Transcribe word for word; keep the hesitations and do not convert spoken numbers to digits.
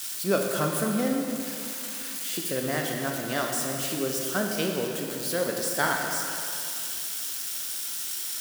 You have come from him? She could imagine nothing else, and she was unable to preserve a disguise.